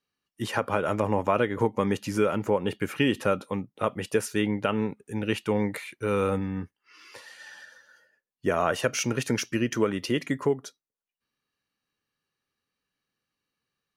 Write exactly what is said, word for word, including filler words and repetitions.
ich habe halt einfach noch weitergeguckt, weil mich diese Antwort nicht befriedigt hat und habe mich deswegen dann in Richtung, ähm, ja, ich habe schon Richtung Spiritualität geguckt.